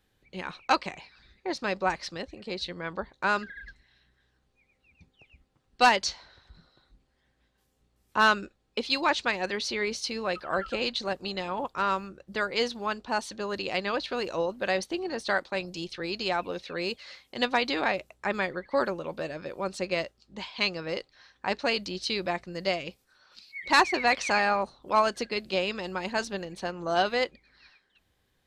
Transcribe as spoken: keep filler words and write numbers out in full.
Yeah, okay. Here's my blacksmith, in case you remember. Um, but, um, if you watch my other series too, like Arcade, let me know. Um, there is one possibility. I know it's really old, but I was thinking to start playing D three, Diablo three. And if I do, I, I might record a little bit of it once I get the hang of it. I played D two back in the day. Path of Exile, while it's a good game and my husband and son love it,